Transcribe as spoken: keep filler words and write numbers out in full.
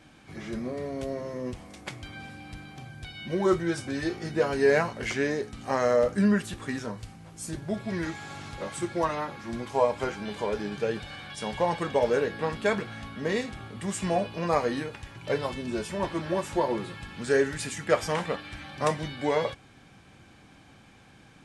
j'ai mon, mon hub U S B et derrière j'ai euh, une multiprise. C'est beaucoup mieux. Alors ce coin-là, je vous montrerai après, je vous montrerai des détails. C'est encore un peu le bordel avec plein de câbles, mais doucement on arrive à une organisation un peu moins foireuse. Vous avez vu, c'est super simple, un bout de bois.